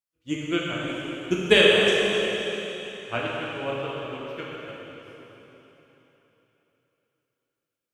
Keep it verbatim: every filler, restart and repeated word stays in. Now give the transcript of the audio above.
비극을 당했을 그때 다윗을 도와서